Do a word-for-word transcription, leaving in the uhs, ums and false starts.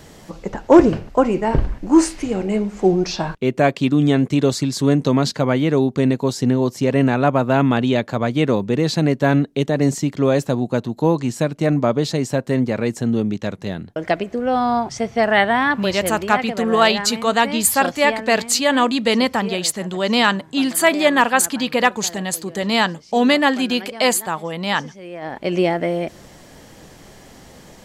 Eta hori, hori da guzti honen funtsa. Eta Iruñan tiro hil zuen Tomas Caballero U P Nko zinegotziaren alaba da Maria Caballero. Bere esanetan, etaren zikloa ez da bukatuko, gizartean babesa izaten jarraitzen duen bitartean. El capítulo se cerrará, pues Niretzat kapituloa itxiko da gizarteak pertsiana hori benetan jaisten duenean, hiltzaileen argazkirik erakusten ez dutenean, omenaldirik ez dagoenean. El día de